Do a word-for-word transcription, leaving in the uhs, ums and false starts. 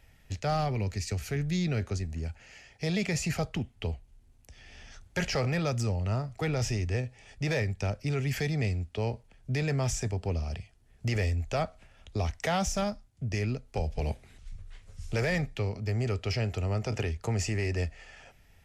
il tavolo, che si offre il vino e così via. È lì che si fa tutto. Perciò nella zona quella sede diventa il riferimento delle masse popolari, diventa la casa del popolo. L'evento del milleottocentonovantatré, come si vede,